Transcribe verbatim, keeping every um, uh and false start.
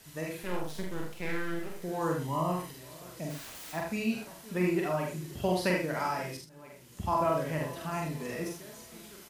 they feel super cared for and loved and happy. They like pulsate their eyes, and they like pop out of their head a tiny bit. It's,